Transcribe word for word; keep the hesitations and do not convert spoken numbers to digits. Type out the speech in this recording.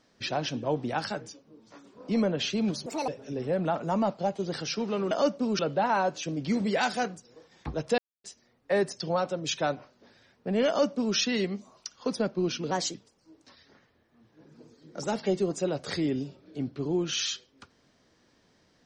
בשעה שהם באו ביחד, אם אנשים מוסמכים עליהם, למה הפרט הזה חשוב לנו? לעוד פירוש לדעת שהם הגיעו ביחד לתת את תרומת המשכן. ונראה עוד פירושים, חוץ מהפירוש של רש"י. אז דווקא הייתי רוצה להתחיל עם פירוש